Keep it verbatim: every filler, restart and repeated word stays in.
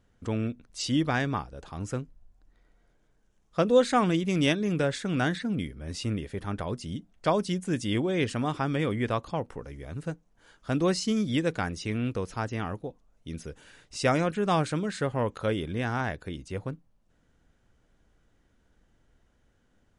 中骑白马的唐僧。很多上了一定年龄的剩男剩女们心里非常着急，着急自己为什么还没有遇到靠谱的缘分，很多心仪的感情都擦肩而过，因此想要知道什么时候可以恋爱可以结婚。